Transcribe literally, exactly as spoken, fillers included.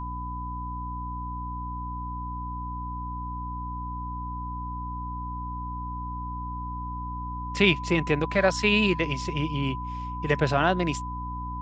Sí, sí, entiendo que era así y, le- y, y, y- y le empezaron a administrar